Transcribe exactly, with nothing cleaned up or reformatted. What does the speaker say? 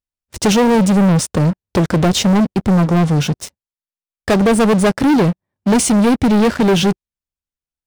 В тяжелые девяностые только дача нам и помогла выжить. Когда завод закрыли, мы с семьей переехали жить